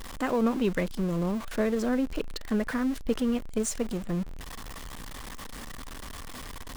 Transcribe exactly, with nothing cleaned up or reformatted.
That will not be breaking the law, for it is already picked, and the crime of picking it is forgiven.